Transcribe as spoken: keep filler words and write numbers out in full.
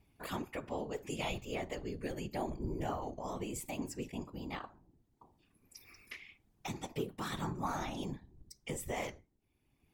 comfortable with the idea that we really don't know all these things we think we know. And the big bottom line is that